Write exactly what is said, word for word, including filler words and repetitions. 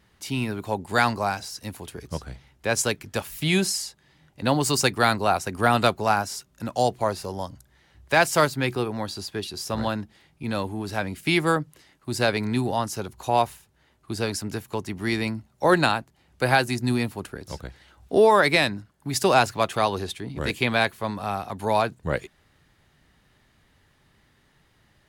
team that we call ground glass infiltrates. Okay. That's like diffuse and almost looks like ground glass, like ground up glass in all parts of the lung. That starts to make it a little bit more suspicious. Someone, right. you know, who was having fever, who's having new onset of cough, who's having some difficulty breathing, or not, but has these new infiltrates. Okay. Or, again, we still ask about travel history. If right. they came back from uh, abroad. Right.